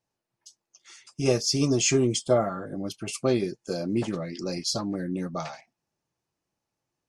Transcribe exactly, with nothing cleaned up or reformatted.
He had seen the shooting star and was persuaded the meteorite lay somewhere nearby.